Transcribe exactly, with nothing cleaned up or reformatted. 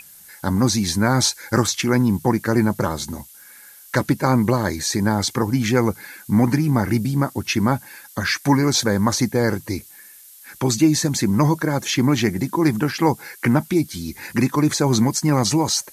A mnozí z nás rozčilením polikali na prázdno. Kapitán Bligh si nás prohlížel modrýma rybíma očima a špulil své masité rty. Později jsem si mnohokrát všiml, že kdykoliv došlo k napětí, kdykoliv se ho zmocnila zlost,